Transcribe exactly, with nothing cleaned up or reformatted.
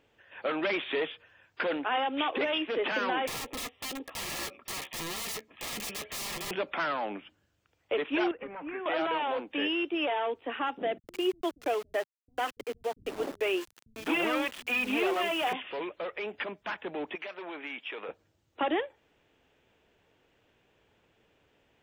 and racist can I am not racist, and I've of pounds. If, if you, if you allow the E D L to have their peaceful protest, that is what it would be. The you, words E D L and peaceful are incompatible together with each other. Pardon?